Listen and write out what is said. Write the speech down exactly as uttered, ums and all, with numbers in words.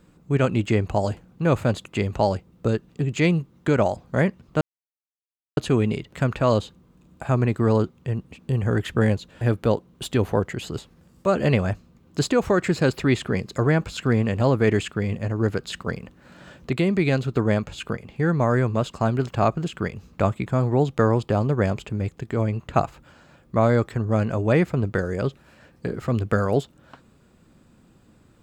We don't need Jane Pauley. No offense to Jane Pauley, but Jane Goodall, right? That's who we need. Come tell us how many guerrillas, in, in her experience, have built steel fortresses. But anyway, the steel fortress has three screens, a ramp screen, an elevator screen, and a rivet screen. The game begins with the ramp screen. Here, Mario must climb to the top of the screen. Donkey Kong rolls barrels down the ramps to make the going tough. Mario can run away from the barriers, uh, from the barrels,